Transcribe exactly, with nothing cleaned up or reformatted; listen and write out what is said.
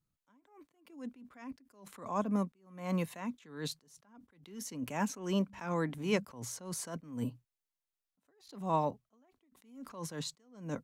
I don't think it would be practical for automobile manufacturers to stop producing gasoline-powered vehicles so suddenly. First of all, electric vehicles are still in the